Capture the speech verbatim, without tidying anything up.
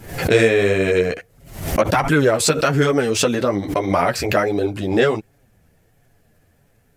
Øh, og der blev jeg jo så, der hører man jo så lidt om, om Marx en gang imellem blive nævnt.